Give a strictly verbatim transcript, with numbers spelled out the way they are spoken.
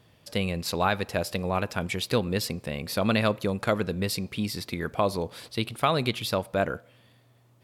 and saliva testing, a lot of times you're still missing things. So I'm going to help you uncover the missing pieces to your puzzle so you can finally get yourself better.